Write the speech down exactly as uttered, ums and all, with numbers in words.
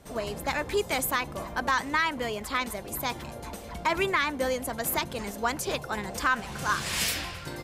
waves that repeat their cycle about nine billion times every second. Every nine billionths of a second is one tick on an atomic clock.